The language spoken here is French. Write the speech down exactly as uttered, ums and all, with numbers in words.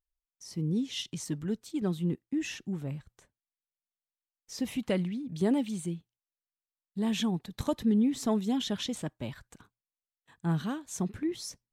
se niche et se blottit dans une huche ouverte. Ce fut à lui, bien avisé. La jante trotte-menu s'en vient chercher sa perte. Un rat, sans plus,